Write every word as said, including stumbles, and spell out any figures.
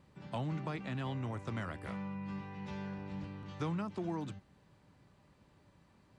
owned by Enel North America. Though not the world's